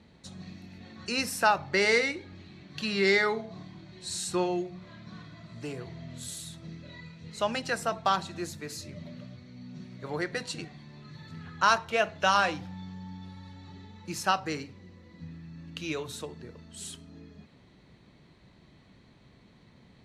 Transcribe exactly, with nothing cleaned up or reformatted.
e sabei que eu sou Deus. Somente essa parte desse versículo. Eu vou repetir. Aquietai e sabei que eu sou Deus.